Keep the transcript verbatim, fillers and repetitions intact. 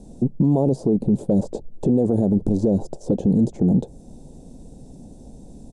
modestly confessed to never having possessed such an instrument.